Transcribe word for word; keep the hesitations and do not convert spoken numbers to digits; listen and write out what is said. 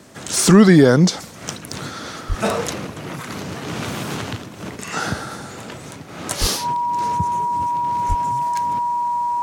through the end.